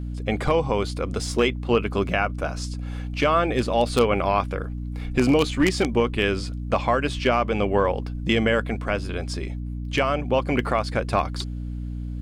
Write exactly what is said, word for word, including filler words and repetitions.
and co-host of the Slate Political Gabfest. John is also an author. His most recent book is The Hardest Job in the World, The American Presidency. John, welcome to Crosscut Talks.